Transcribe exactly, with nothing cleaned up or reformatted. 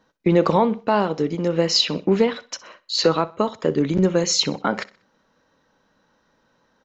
Une grande part de l'innovation ouverte se rapporte à de l'innovation incrémentale.